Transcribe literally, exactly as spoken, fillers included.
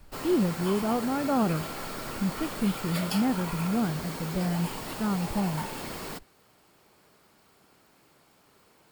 He has ruled out my daughter. Consistency has never been one of the Baron's strong points.